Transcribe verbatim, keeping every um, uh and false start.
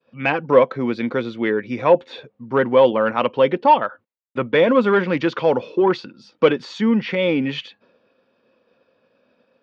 Matt Brook, who was in Chris is Weird, he helped Bridwell learn how to play guitar. The band was originally just called Horses, but it soon changed